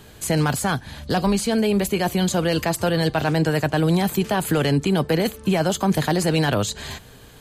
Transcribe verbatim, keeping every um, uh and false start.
En Marsá, la Comisión de Investigación sobre el Castor en el Parlamento de Cataluña cita a Florentino Pérez y a dos concejales de Vinaròs.